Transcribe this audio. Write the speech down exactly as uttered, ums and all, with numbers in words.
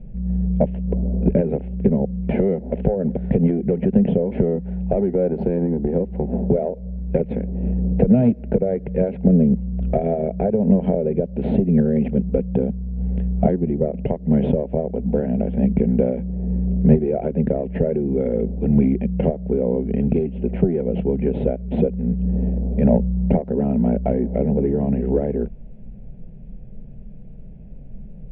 a, as a, you know, sure, a foreign, can you, don't you think so? Sure. I'll be glad to say anything that'd be helpful. Well, that's right. Tonight, could I ask one thing? Uh, I don't know how they got the seating arrangement, but uh, I really about talked myself out with Brand, I think, and uh, maybe I think I'll try to, uh, when we talk, we'll engage the three of us. We'll just sit, sit and, you know, talk around him. I, I, I don't know whether you're on his rider.